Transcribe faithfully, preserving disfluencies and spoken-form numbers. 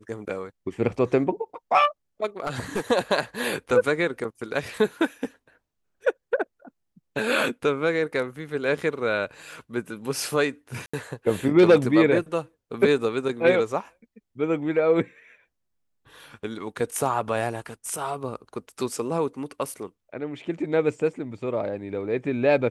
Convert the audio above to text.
جامدة أوي. والفراخ تقعد تعمل بق- بق- بق- طب فاكر كان في الآخر طب فاكر كان في في الآخر آه، بتبص فايت. كان في بيضة كان بتبقى كبيرة. بيضة بيضة بيضة كبيرة، ايوه، صح؟ بيضة كبيرة قوي. ال- وكانت صعبة، يالا كانت صعبة، كنت توصل لها وتموت أصلا. انا مشكلتي ان انا بستسلم بسرعة، يعني لو لقيت اللعبة